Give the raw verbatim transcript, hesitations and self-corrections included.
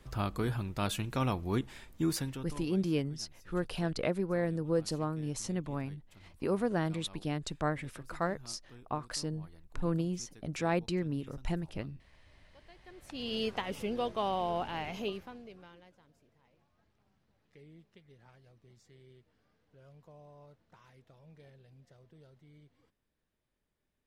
With the Indians, who were camped everywhere in the woods along the Assiniboine, the overlanders began to barter for carts, oxen, ponies, and dried deer meat or pemmican.